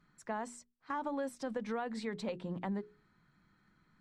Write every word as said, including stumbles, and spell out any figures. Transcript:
Discuss. Have a list of the drugs you're taking and the